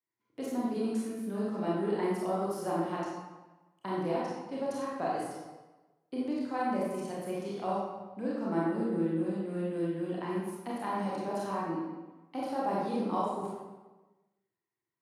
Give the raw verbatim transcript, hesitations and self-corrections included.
bis man wenigstens null Komma null eins Euro zusammen hat. Ein Wert, der übertragbar ist. In Bitcoin lässt sich tatsächlich auch null Komma null null null null null null eins als Einheit übertragen, etwa bei jedem Aufruf